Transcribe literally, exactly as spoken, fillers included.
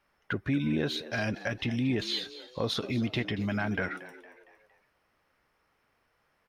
Tropelius and Attilius also imitated Menander.